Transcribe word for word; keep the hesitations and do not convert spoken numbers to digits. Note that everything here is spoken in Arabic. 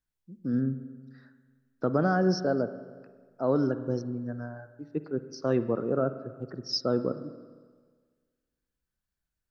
مم. طب انا عايز اسالك، اقول لك بقى يا زميلي، انا في فكره سايبر، ايه رايك في فكره السايبر دي؟